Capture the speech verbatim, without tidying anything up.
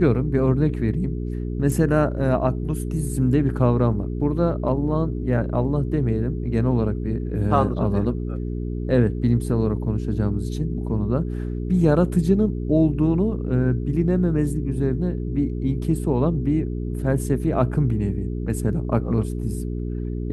Diyorum bir örnek vereyim. Mesela e, agnostizmde bir kavram var. Burada Allah'ın yani Allah demeyelim genel olarak bir e, Tanrı alalım. diyelim. Evet. Evet, bilimsel olarak konuşacağımız için bu konuda bir yaratıcının olduğunu e, bilinememezlik üzerine bir ilkesi olan bir felsefi akım bir nevi. Mesela Anladım. agnostizm.